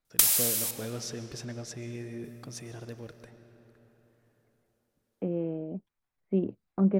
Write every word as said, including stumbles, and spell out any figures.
Los juegos, los juegos se empiezan a conseguir- considerar deporte. Eh, sí, aunque